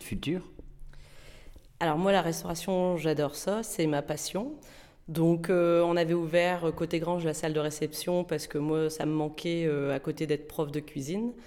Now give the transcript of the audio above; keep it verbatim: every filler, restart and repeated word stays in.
futur ? Alors moi, la restauration, j'adore ça, c'est ma passion. Donc euh, on avait ouvert côté Grange la salle de réception parce que moi, ça me manquait euh, à côté d'être prof de cuisine.